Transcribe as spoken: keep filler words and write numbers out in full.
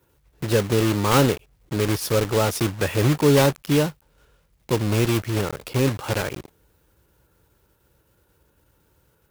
जब मेरी माँ ने मेरी स्वर्गवासी बहन को याद किया तो मेरी भी आंखें भर आईं।